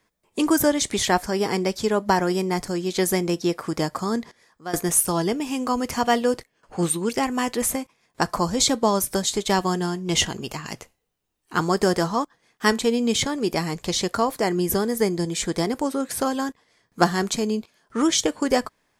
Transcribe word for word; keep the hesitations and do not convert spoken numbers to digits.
این گزارش پیشرفت‌های اندکی را برای نتایج زندگی کودکان، وزن سالم هنگام تولد، حضور در مدرسه و کاهش بازداشت جوانان نشان می‌دهد. اما داده‌ها همچنین نشان می‌دهند که شکاف در میزان زندانی شدن بزرگسالان و همچنین رشد کودکان